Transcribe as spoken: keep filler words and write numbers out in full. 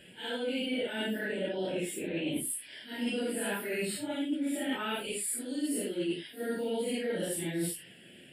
Elevated Unforgettable Experience. HoneyBook is offering twenty percent off exclusively for Gold Digger listeners.